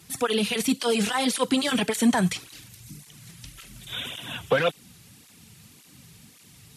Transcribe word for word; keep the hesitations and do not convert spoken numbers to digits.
por el ejército de Israel. Su opinión, representante. Bueno,